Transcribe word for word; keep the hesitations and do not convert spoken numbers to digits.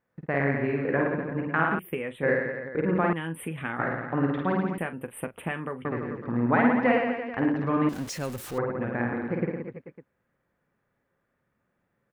There You. It opens in the Abbey Theatre, written by Nancy Howard, on the twenty-seventh of September, which is coming Wednesday, and it's running until the fourth of November.